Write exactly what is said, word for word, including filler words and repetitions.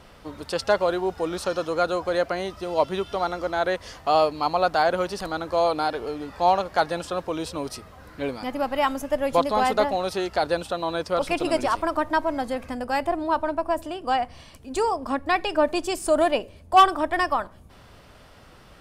चेष्टा करूँ पुलिस सहित जोगाजोग करने जो अभियुक्त मान ना मामला दायर होती से कौन कार्यानुष्ठान पुलिस नौ बर्तमान सुधा कौन कार्यानुष्ठान ठीक अच्छे आप घटना पर नजर रखिए गयाधर मुझे पाक आसली जो घटनाटी घटी सोर कौन घटना कौन